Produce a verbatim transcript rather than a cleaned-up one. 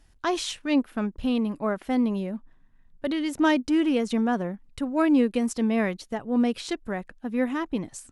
I shrink from paining or offending you, but it is my duty as your mother to warn you against a marriage that will make shipwreck of your happiness.